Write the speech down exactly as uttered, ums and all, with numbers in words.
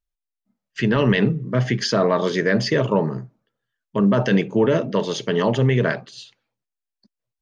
Finalment va fixar la residència a Roma, on va tenir cura dels espanyols emigrats.